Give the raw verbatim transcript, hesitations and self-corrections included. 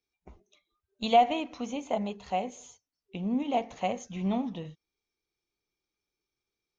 Il avait épousé sa maîtresse, une mulâtresse du nom de